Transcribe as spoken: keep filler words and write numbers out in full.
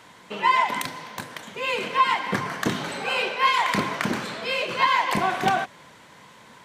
Defense! Defense! Defense!